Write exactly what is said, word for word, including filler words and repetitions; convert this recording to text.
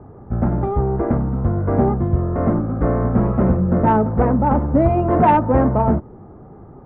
About Grandpa, sing about Grandpa.